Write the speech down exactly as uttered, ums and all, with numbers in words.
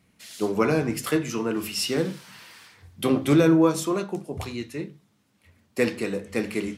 Donc voilà un extrait du journal officiel, donc de la loi sur la copropriété, telle qu'elle, telle qu'elle est